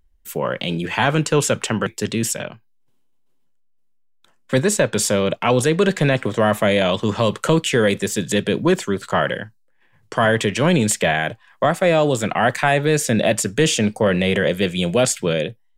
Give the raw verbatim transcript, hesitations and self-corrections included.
for, and you have until September to do so. For this episode, I was able to connect with Raphael, who helped co-curate this exhibit with Ruth Carter. Prior to joining SCAD, Raphael was an archivist and exhibition coordinator at Vivienne Westwood,